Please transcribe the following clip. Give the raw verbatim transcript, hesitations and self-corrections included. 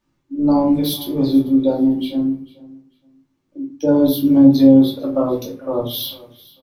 Longest visible dimension. It does measures about across.